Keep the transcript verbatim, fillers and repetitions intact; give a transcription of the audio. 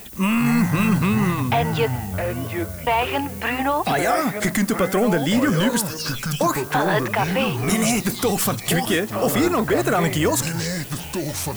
Mm-hmm. En je, en je krijgen, Bruno? Ah ja, je kunt de patroon de Lirium nu bestellen. Och, van het café. Nee, nee, de toog van Kwik, hè. Of hier nog beter aan een kiosk. Nee, nee, de toog van